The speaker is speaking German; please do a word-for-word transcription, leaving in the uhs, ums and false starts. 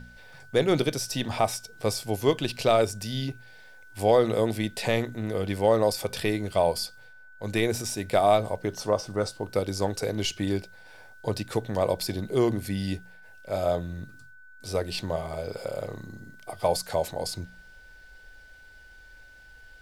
Wenn du ein drittes Team hast, was, wo wirklich klar ist, die wollen irgendwie tanken oder die wollen aus Verträgen raus und denen ist es egal, ob jetzt Russell Westbrook da die Saison zu Ende spielt und die gucken mal, ob sie den irgendwie, ähm, sag ich mal, ähm, rauskaufen aus dem